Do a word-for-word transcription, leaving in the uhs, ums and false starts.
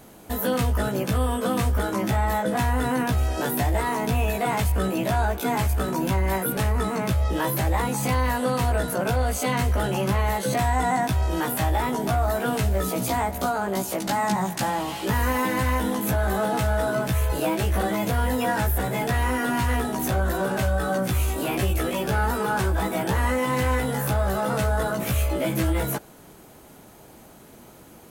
کنی بوم بوم کنی قلبم، مثلا ایرش کنی راکت کنی از من، مثلا شمع رو تو روشن کنی هر شب، مثلا بارون بشه چتبا نشه به به. من تو یعنی کار دنیا صد، من تو یعنی دوری با ما بده، من خب بدون تو